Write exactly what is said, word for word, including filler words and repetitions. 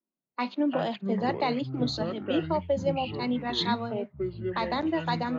اکنون با اقتدار در یک مصاحبه حافظه مبتنی بر شواهد، قدم به قدم